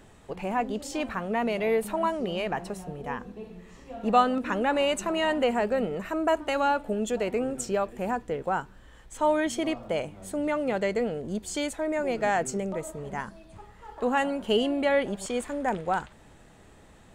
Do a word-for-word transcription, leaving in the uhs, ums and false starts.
대학 입시 박람회를 성황리에 마쳤습니다. 이번 박람회에 참여한 대학은 한밭대와 공주대 등 지역 대학들과 서울시립대, 숙명여대 등 입시 설명회가 진행됐습니다. 또한 개인별 입시 상담과